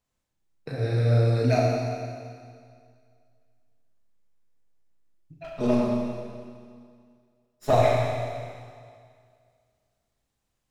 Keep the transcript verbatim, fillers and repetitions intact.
أه لا. غلط. صح.